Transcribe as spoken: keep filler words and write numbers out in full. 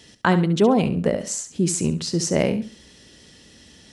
"I'm enjoying this," he seemed to say.